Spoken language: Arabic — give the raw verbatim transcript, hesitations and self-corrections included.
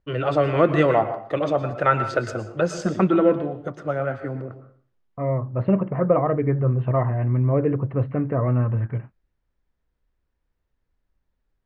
من اصعب المواد هي والعربي، كان اصعب مادتين عندي في ثالثه ثانوي، بس الحمد لله برضو جبت مجاميع فيهم برضو. اه بس انا كنت بحب العربي جدا بصراحه، يعني من المواد اللي كنت بستمتع وانا بذاكرها.